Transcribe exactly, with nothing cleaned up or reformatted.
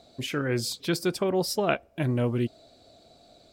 sure is just a total slut and nobody